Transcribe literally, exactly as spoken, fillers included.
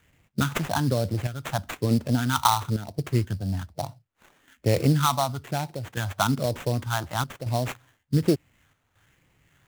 macht sich ein deutlicher Rezeptfund in einer Aachener Apotheke bemerkbar. Der Inhaber beklagt, dass der Standortvorteil Ärztehaus mittels